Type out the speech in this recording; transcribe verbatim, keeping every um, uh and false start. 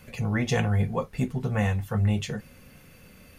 can regenerate what people demand from nature.